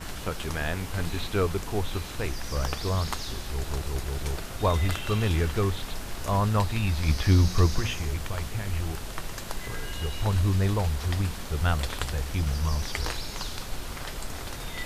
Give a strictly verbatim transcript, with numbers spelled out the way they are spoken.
Such a man can disturb the course of fate by glances, while his familiar ghosts are not easy to propitiate by casual words upon whom they long to wreak the malice of their human masters.